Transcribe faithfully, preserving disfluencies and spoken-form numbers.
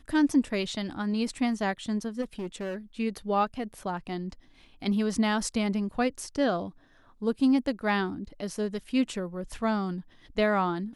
concentration on these transactions of the future, Jude's walk had slackened, and he was now standing quite still, looking at the ground as though the future were thrown thereon